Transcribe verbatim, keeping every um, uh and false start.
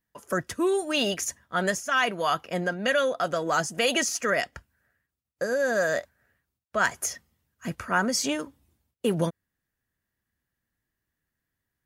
for two weeks on the sidewalk in the middle of the Las Vegas Strip. Ugh. But I promise you, it won't.